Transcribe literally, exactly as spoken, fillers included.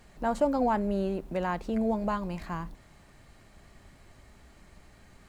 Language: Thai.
แล้วช่วงกลางวันมีเวลาที่ง่วงบ้างไหมคะ